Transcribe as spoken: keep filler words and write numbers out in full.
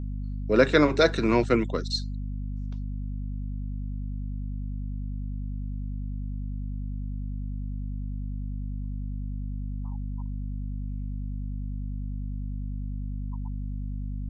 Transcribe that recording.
ولكن انا متاكد ان هو فيلم كويس.